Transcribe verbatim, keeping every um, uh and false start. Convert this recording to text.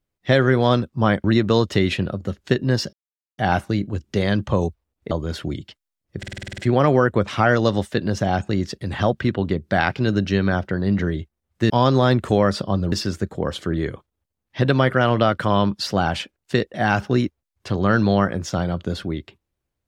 Hey everyone, my rehabilitation of the fitness athlete with Dan Pope this week. If you want to work with higher level fitness athletes and help people get back into the gym after an injury, the online course on the This is the course for you. Head to mike reinold dot com slash fit athlete to learn more and sign up this week.